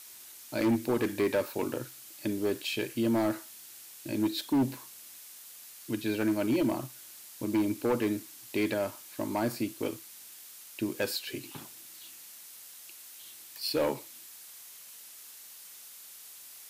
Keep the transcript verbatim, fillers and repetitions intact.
uh, imported data folder in which uh, E M R, in which Sqoop, which is running on E M R, would be importing data from MySQL to S three. So